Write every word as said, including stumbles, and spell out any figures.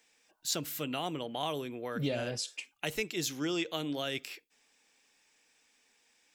some phenomenal modeling work. Yeah, that that's tr- I think is really unlike